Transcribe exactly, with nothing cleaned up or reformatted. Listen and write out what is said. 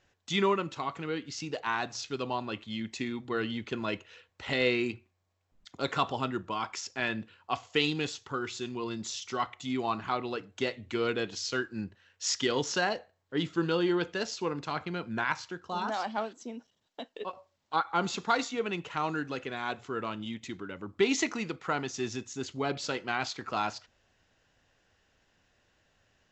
Do you know what I'm talking about? You see the ads for them on like YouTube where you can like pay a couple hundred bucks and a famous person will instruct you on how to like get good at a certain skill set. Are you familiar with this? What I'm talking about? Masterclass? No, I haven't seen that. Well, I, I'm surprised you haven't encountered like an ad for it on YouTube or whatever. Basically, the premise is it's this website Masterclass.